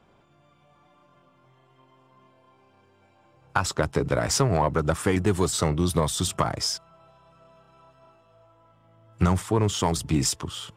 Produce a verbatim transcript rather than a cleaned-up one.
As catedrais são obra da fé e devoção dos nossos pais. Não foram só os bispos,